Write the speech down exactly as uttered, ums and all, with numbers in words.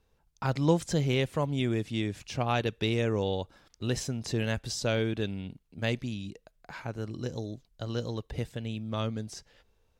I'd love to hear from you if you've tried a beer or listened to an episode and maybe had a little a little epiphany moment.